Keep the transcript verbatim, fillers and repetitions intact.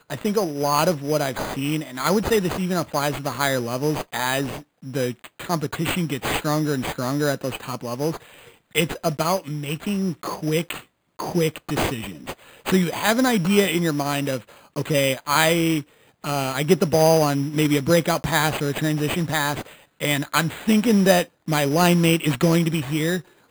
I think a lot of what I've seen, and I would say this even applies to the higher levels, as the competition gets stronger and stronger at those top levels, it's about making quick, quick decisions. So you have an idea in your mind of, okay, I uh, I get the ball on maybe a breakout pass or a transition pass, and I'm thinking that my line mate is going to be here.